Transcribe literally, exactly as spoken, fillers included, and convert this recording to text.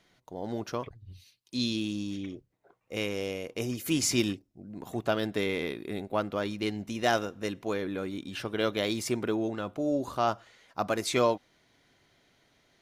como mucho, y eh, es difícil justamente en cuanto a identidad del pueblo, y, y yo creo que ahí siempre hubo una puja, apareció